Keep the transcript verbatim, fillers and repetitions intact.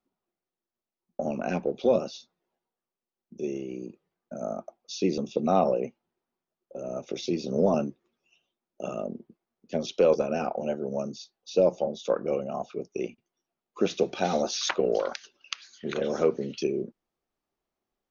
on Apple Plus the uh, season finale uh, for season one. Um, kind of spells that out when everyone's cell phones start going off with the Crystal Palace score, because they were hoping to